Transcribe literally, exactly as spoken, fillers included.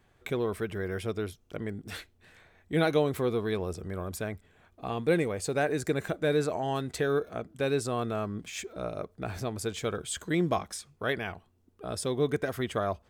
killer refrigerator. So there's, I mean, you're not going for the realism. You know what I'm saying? Um, but anyway, so that is gonna that is on terror uh, that is on um sh- uh I almost said Shudder, Screambox right now. Uh, so go get that free trial.